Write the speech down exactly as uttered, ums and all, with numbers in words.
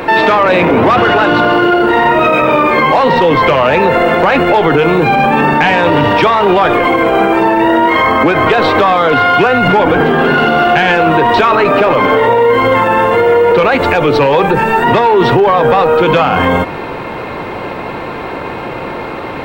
starring Robert Lansing. Also starring Frank Overton and John Larkin, with guest stars Glenn Corbett and Sally Kellerman. Tonight's episode, Those Who Are About to Die.